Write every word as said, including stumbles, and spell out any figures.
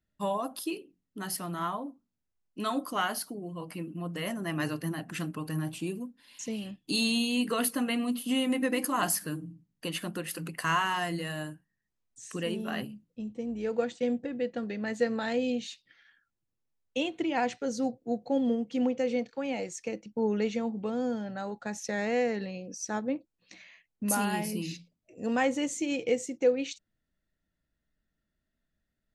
rock nacional, não o clássico, o rock moderno, né? Mais alterna puxando para alternativo. Sim. E gosto também muito de M P B clássica, aqueles cantores Tropicália, por aí vai. Sim, entendi. Eu gosto de M P B também, mas é mais, entre aspas, o, o comum que muita gente conhece, que é tipo Legião Urbana ou Cássia Eller, sabe? Sim, Mas, sim. mas esse, esse teu